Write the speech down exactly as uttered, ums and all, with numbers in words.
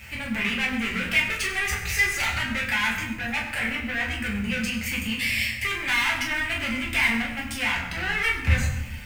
कि मैं बड़ी वाली दे दो। कैपुचिनो मेरा सबसे ज्यादा बेकार थी, बहुत कड़वी, बहुत ही गंदी अजीब सी थी। फिर ना जो हमने दे दी थी कैरमल मकियातो, वो